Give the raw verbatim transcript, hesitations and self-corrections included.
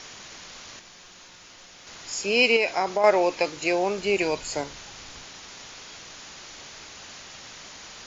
Серия оборота, где он дерется.